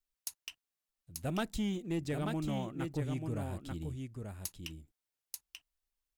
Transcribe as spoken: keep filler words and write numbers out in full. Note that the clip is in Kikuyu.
Thamaki ni njega muno na kuhingura hakiri.